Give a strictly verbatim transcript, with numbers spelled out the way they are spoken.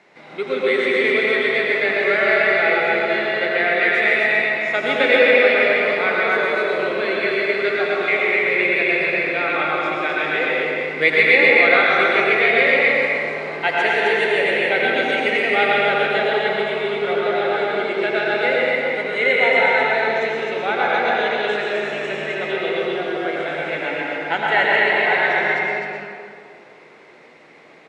बिल्कुल basic level पे लेके देखा है सभी तरह के बैठेंगे और आप सीखेंगे अच्छे से चीज़ें करेंगे। कभी भी सीखने के बाद आपका बच्चा को जब भी कोई प्रॉब्लम आती है, कोई दिक्कत आती है, तो मेरे पास आना है, उससे सवाल आता है, तो मेरे से सीख सकते कभी भी आपको पैसा नहीं देना। हम चाहते हैं